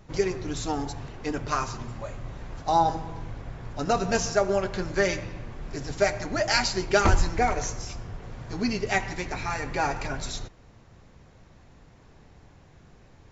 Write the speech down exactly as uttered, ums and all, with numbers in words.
getting through the songs in a positive way. Um, another message I want to convey is the fact that we're actually gods and goddesses, and we need to activate the higher God consciousness.